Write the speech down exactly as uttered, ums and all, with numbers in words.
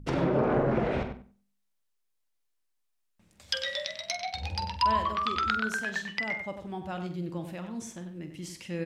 Voilà, donc il ne s'agit pas à proprement parler d'une conférence, hein, mais puisque